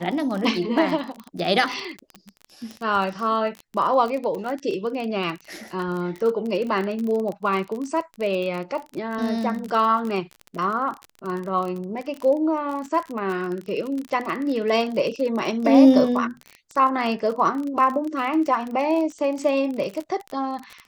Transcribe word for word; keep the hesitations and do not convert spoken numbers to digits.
rảnh ra ngồi nói chuyện với bà. Vậy đó. Rồi thôi, bỏ qua cái vụ nói chuyện với nghe nhạc. Ờ, tôi cũng nghĩ bà nên mua một vài cuốn sách về à, cách à, chăm Ừm. con nè. Đó, à, rồi mấy cái cuốn à, sách mà kiểu tranh ảnh nhiều lên để khi mà em bé cỡ khoảng Ừm. sau này cỡ khoảng ba bốn tháng cho em bé xem xem để kích thích à,